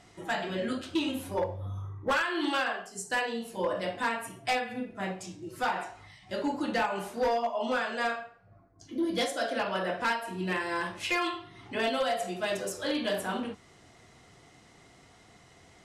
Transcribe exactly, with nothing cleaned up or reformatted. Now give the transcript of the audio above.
In fact, they were looking for one man to stand in for the party. Everybody, in fact, a cuckoo down for or one. They were just talking about the party in a shame. They were nowhere to be found. It was only that time.